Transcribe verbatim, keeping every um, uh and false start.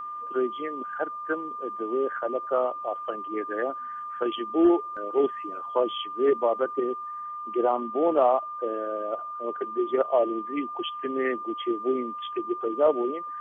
رژیم هر کم دوی خلقا آسانگیه ده فجبو روسیا خوش و بابت گرانبونا وقت دیجا آلوزی کشتن گوچه بوین تشتی پیدا بوین